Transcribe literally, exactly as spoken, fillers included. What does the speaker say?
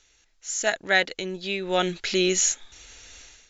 Set red in U one, please.